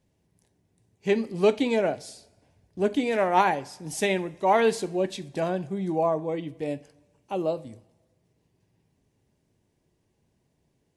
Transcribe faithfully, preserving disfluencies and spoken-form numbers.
Him looking at us, looking in our eyes and saying, regardless of what you've done, who you are, where you've been, I love you.